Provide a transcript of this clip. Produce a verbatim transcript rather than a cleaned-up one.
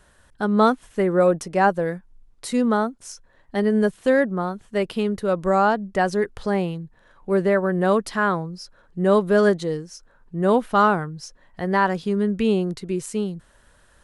A month they rode together, two months, and in the third month they came to a broad desert plain where there were no towns, no villages, no farms, and not a human being to be seen.